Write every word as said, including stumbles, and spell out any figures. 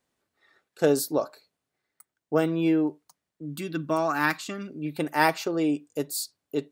Because look, when you do the ball action, you can actually, it's it